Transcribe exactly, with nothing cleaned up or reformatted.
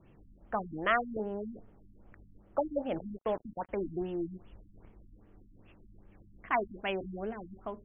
ก่อนหน้านี้ก็ยังเห็นทำตัวปกติดีใครจะไปรู้ล่ะเขา